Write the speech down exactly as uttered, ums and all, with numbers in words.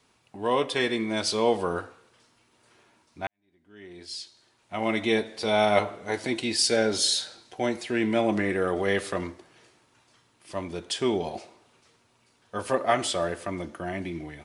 rotating this over ninety degrees, I want to get, uh, I think he says zero point three millimeter away from from the tool, or from, I'm sorry, from the grinding wheel.